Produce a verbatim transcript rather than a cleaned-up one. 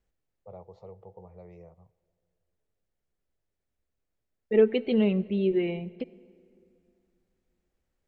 para gozar un poco más la vida, ¿no? Pero ¿qué te lo impide? ¿Qué-